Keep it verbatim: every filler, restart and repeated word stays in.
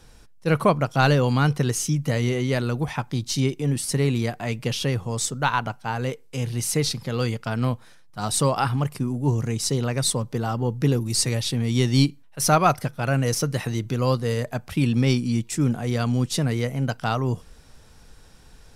Tirakoob dhaqaale oo maanta la sii daayay ayaa lagu xaqiijiyay in Australia ay gashay hoos u dhaca dhaqaale ee recession-ka loo yaqaano taasoo ah markii ugu horeysay laga soo bilaabo bilowgii sagaashameeyadii. Xisaabaadka qaran ee saddexdii bilood ee April, May iyo June ayaa muujinaya in dhaqaaluhu